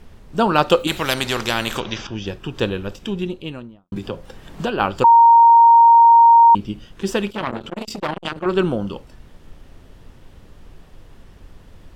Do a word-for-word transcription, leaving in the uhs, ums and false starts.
Da un lato i problemi di organico diffusi a tutte le latitudini e in ogni ambito, dall'altro che sta richiamando turisti da ogni angolo del mondo.